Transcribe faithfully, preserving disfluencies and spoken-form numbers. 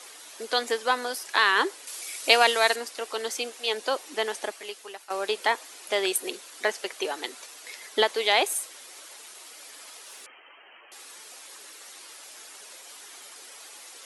Entonces vamos a evaluar nuestro conocimiento de nuestra película favorita de Disney, respectivamente. ¿La tuya es?